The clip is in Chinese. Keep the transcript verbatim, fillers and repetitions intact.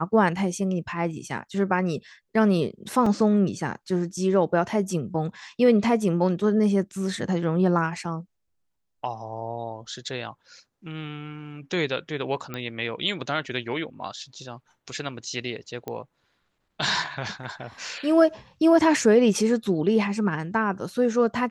惯，太先给你拍几下，就是把你让你放松一下，就是肌肉不要太紧绷，因为你太紧绷，你做的那些姿势它就容易拉伤。哦，是这样。嗯，对的，对的，我可能也没有，因为我当时觉得游泳嘛，实际上不是那么激烈，结果，因为因为它水里其实阻力还是蛮大的，所以说它